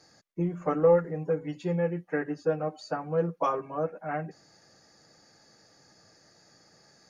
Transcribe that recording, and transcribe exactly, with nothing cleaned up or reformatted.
He followed in the visionary tradition of Samuel Palmer and